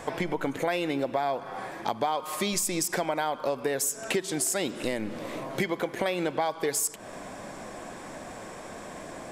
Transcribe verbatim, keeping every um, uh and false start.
People complaining about about feces coming out of their kitchen sink, and people complaining about their skin.